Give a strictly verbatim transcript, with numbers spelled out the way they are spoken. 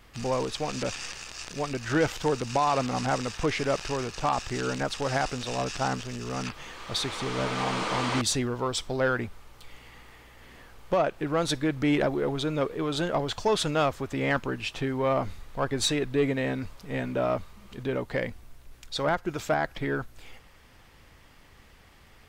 below. It's wanting to wanting to drift toward the bottom, and I'm having to push it up toward the top here, and that's what happens a lot of times when you run a sixty eleven on, on D C reverse polarity. But it runs a good beat. I, I was in the it was in, I was close enough with the amperage to uh, where I could see it digging in, and uh, it did okay. So after the fact here,